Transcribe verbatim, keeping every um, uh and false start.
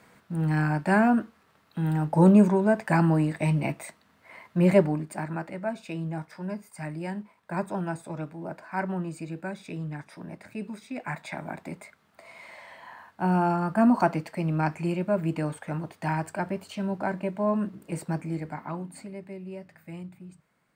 და გონივრულად გამოიყენეთ. მიღებული წარმატება შეინარჩუნეთ ძალიან გაწონასწორებულად, ჰარმონიზირება შეინარჩუნეთ, ხიბლში არ ჩავარდეთ. გამოხატეთ თქვენი მადლიერება ვიდეოს ქვემოთ დააწყაბეთ ჩემო კარგებო, ეს მადლიერება აუცილებელია თქვენთვის.